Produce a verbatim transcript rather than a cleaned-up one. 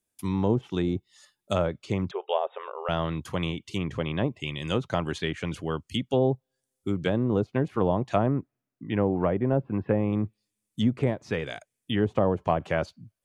mostly uh, came to a blossom around twenty eighteen, twenty nineteen. And those conversations were people who'd been listeners for a long time, you know, writing us and saying, you can't say that. Your Star Wars podcast